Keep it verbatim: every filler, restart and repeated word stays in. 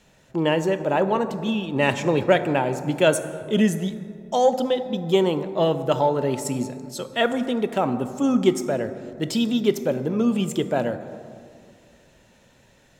recognize it, but I want it to be nationally recognized because it is the ultimate beginning of the holiday season. So everything to come, the food gets better, the T V gets better, the movies get better.